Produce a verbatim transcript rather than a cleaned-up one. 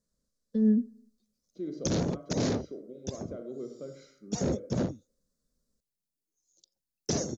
嗯，这个小红花整个手工的话，价格会翻十倍。